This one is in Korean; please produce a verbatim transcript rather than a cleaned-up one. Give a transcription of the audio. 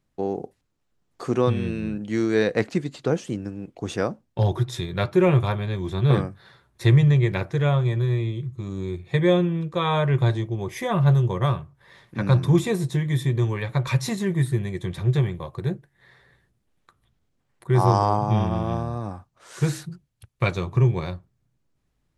뭐 음. 그런 류의 액티비티도 할 수 있는 곳이야? 어, 그치. 나트랑을 가면은 우선은 응. 재밌는 게 나트랑에는 그 해변가를 가지고 뭐 휴양하는 거랑 약간 음. 도시에서 즐길 수 있는 걸 약간 같이 즐길 수 있는 게 좀 장점인 것 같거든? 그래서 뭐, 음, 음. 음. 아. 그래서, 맞아. 그런 거야.